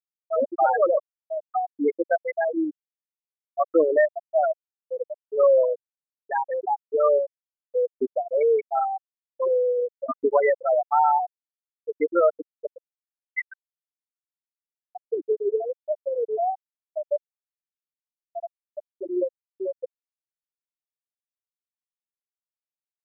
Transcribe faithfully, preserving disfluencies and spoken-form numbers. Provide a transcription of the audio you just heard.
Y es que también hay un problema con la relación de tu pareja, o cuando tú vayas a trabajar, que siempre va a ser